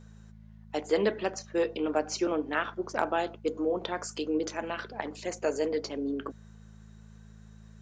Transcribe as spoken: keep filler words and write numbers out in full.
Als Sendeplatz für Innovation und Nachwuchsarbeit wird montags gegen Mitternacht ein fester Sendetermin geboten.